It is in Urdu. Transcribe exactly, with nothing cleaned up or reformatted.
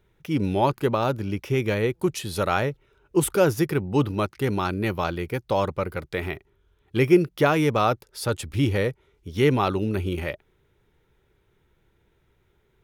کی موت کے بعد لکھے گئے کچھ ذرائع اس کا ذکر بدھ مت کے ماننے والے کے طور پر کرتے ہیں، لیکن کیا یہ بات سچ بھی ہے، یہ معلوم نہیں ہے۔